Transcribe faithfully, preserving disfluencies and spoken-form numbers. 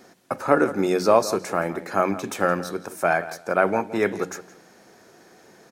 A part of me is also trying to come to terms with the fact that I won't be able to tr-